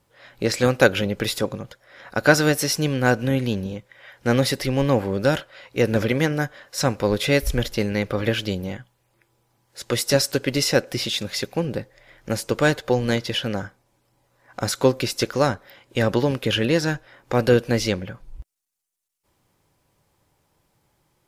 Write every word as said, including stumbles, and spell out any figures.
если он также не пристегнут, оказывается с ним на одной линии, наносит ему новый удар и одновременно сам получает смертельные повреждения. Спустя сто пятьдесят тысячных секунды наступает полная тишина. Осколки стекла и обломки железа падают на землю.